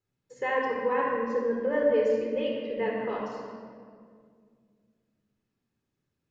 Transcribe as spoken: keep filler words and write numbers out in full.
set of weapons and abilities unique to that class.